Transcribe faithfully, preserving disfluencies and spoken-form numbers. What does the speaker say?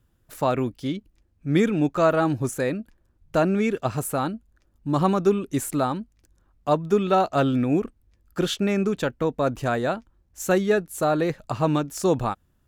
ಫಾರೂಕಿ, ಮಿರ್ ಮುಕಾರಮ್ ಹುಸೇನ್, ತನ್ವೀರ್ ಅಹಸಾನ್, ಮಹಮದುಲ್ ಇಸ್ಲಾಂ, ಅಬ್ದುಲ್ಲಾ ಅಲ್ ನೂರ್, ಕೃಷ್ಣೇಂದು ಚಟ್ಟೋಪಾಧ್ಯಾಯ, ಸೈಯದ್ ಸಾಲೇಹ್ ಅಹಮದ್ ಸೊಭಾನ್